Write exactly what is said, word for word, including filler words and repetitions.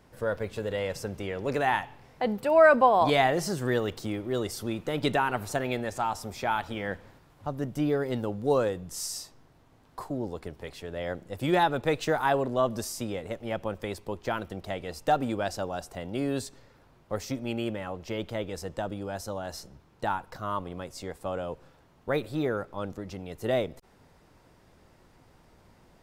for our picture of the day of some deer. Look at that. Adorable. Yeah, this is really cute, really sweet. Thank you, Donna, for sending in this awesome shot here of the deer in the woods. Cool looking picture there. If you have a picture, I would love to see it. Hit me up on Facebook, Jonathan Kegas, W S L S ten News, or shoot me an email, j kegas at w s l s dot com. You might see your photo right here on Virginia Today.